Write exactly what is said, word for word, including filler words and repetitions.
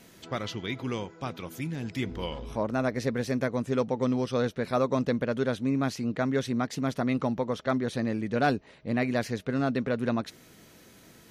Para su vehículo, patrocina el tiempo. Jornada que se presenta con cielo poco nuboso despejado, con temperaturas mínimas sin cambios y máximas también con pocos cambios en el litoral. En Águila se espera una temperatura máxima